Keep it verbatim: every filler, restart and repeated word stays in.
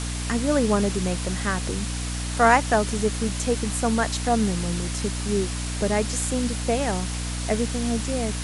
I really wanted to make them happy, for I felt as if we'd taken so much from them when we took you, but I just seemed to fail, everything I did.